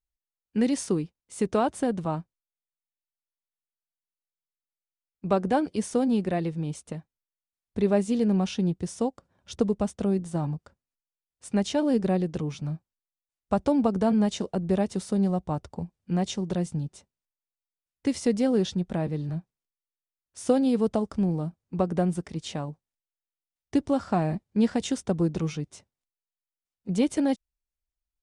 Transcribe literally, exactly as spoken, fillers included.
Нарисуй. Ситуация два. Богдан и Соня играли вместе. Привозили на машине песок, чтобы построить замок. Сначала играли дружно. Потом Богдан начал отбирать у Сони лопатку, начал дразнить. «Ты все делаешь неправильно». Соня его толкнула, Богдан закричал. «Ты плохая, не хочу с тобой дружить». Дети начали